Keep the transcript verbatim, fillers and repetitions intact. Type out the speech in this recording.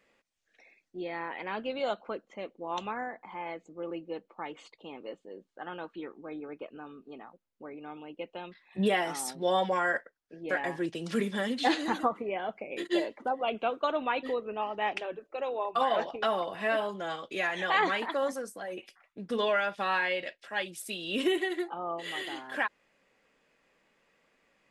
Yeah, and I'll give you a quick tip. Walmart has really good priced canvases. I don't know if you're where you were getting them, you know, where you normally get them. Yes, Um, Walmart for yeah. everything pretty much. Oh yeah, okay, good. Because I'm like, don't go to Michael's and all that. No, just go to Walmart. Oh, oh, hell no. Yeah, no, Michael's is like glorified, pricey Oh my God. crap.